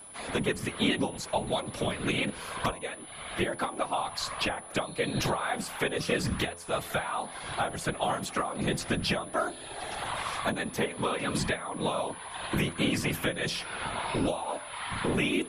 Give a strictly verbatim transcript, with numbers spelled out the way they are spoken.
that gives the Eagles a one-point lead. But again, here come the Hawks. Jack Duncan drives, finishes, gets the foul. Iverson Armstrong hits the jumper. And then Tate Williams down low. The easy finish. Wall lead.